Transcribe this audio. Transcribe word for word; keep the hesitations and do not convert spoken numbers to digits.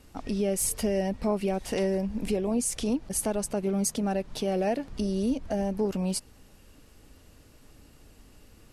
Jest powiat wieluński, starosta wieluński Marek Kieler i burmistrz.